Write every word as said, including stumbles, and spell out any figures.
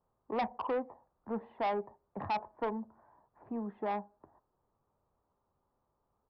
Lecwydd, Rwsiaidd, Uchafswm, Ffiwsia.